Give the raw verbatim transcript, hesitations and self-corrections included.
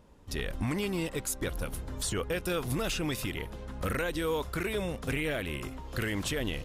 Мнение экспертов. Все это в нашем эфире. Радио Крым Реалии. Крымчане